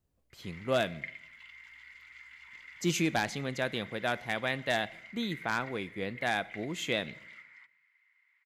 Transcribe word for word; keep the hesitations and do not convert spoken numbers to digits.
评论。继续把新闻焦点回到台湾的立法委员的补选。